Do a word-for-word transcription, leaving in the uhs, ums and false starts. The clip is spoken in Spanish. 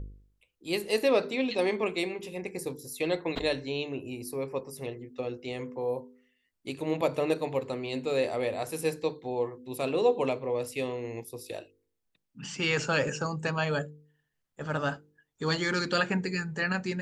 Y es, es debatible también porque hay mucha gente que se obsesiona con ir al gym y, y sube fotos en el gym todo el tiempo. Y como un patrón de comportamiento de, a ver, ¿haces esto por tu salud o por la aprobación social? Sí, eso, eso es un tema igual, es verdad. Igual yo creo que toda la gente que entrena tiene